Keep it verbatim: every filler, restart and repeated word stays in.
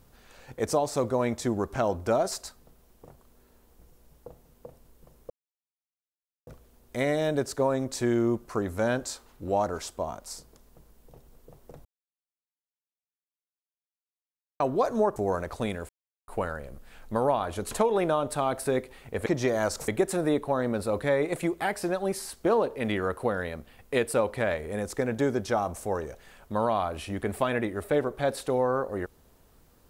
It's also going to repel dust, and it's going to prevent water spots. Now, what more for in a cleaner aquarium? Mirage, it's totally non-toxic. If it, could you ask, if it gets into the aquarium, it's okay. If you accidentally spill it into your aquarium, it's okay, and it's going to do the job for you. Mirage, you can find it at your favorite pet store or your